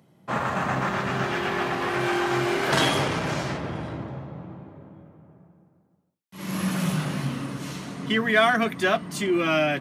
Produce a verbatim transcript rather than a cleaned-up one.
Here we are hooked up to uh,